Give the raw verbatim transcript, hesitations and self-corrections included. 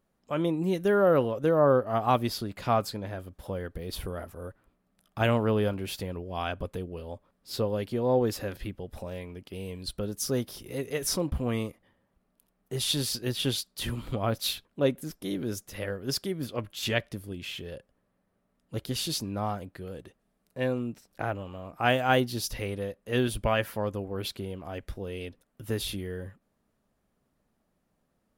I mean, yeah, there are there are uh, obviously C O D's going to have a player base forever. I don't really understand why, but they will. So, like, you'll always have people playing the games, but it's like, at, at some point, it's just it's just too much. Like, this game is terrible. This game is objectively shit. Like, it's just not good. And, I don't know. I, I just hate it. It was by far the worst game I played this year.